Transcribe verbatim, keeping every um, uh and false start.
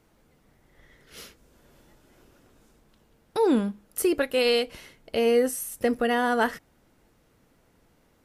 Mm, sí, porque es temporada baja.